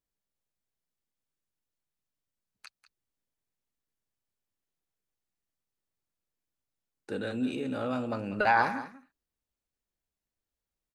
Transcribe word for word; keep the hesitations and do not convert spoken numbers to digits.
Tớ đã nghĩ nó bằng bằng đá.